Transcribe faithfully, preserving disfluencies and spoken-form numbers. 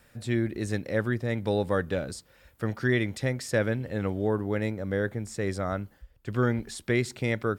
Gratitude is in everything Boulevard does, from creating Tank seven, an award-winning American Saison, to brewing Space Camper